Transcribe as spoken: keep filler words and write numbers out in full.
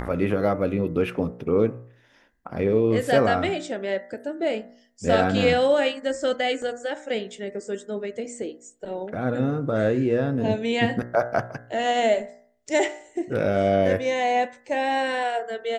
ali, jogava ali os dois controles. Aí eu, sei lá. Exatamente, a minha época também. Só É, que né? eu ainda sou dez anos à frente, né? Que eu sou de noventa e seis. Então, Caramba, aí é, a né? minha. É. Na É, minha época, na minha